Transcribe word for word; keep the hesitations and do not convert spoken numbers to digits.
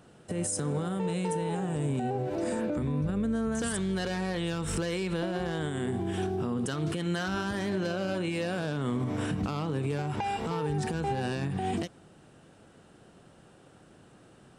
Tastes so amazing. Remember the last time that I had your flavor. Oh, Dunkin', I love you. All of your orange color.